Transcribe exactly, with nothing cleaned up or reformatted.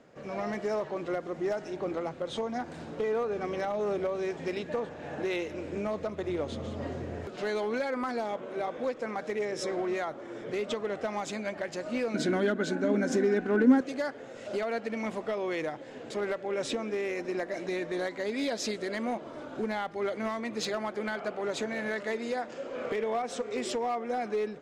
Normalmente dados contra la propiedad y contra las personas, pero denominados de los de delitos de no tan peligrosos. Redoblar más la, la apuesta en materia de seguridad. De hecho que lo estamos haciendo en Calchaquí, donde se nos había presentado una serie de problemáticas, y ahora tenemos enfocado Vera. Sobre la población de, de, la, de, de la alcaldía, sí, tenemos una, nuevamente llegamos a tener una alta población en la alcaldía, pero eso, eso habla del